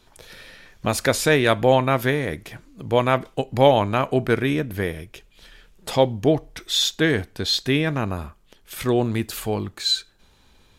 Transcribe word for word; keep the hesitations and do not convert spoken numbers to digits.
Man ska säga bana väg, bana, bana och bered väg. Ta bort stötestenarna från mitt folks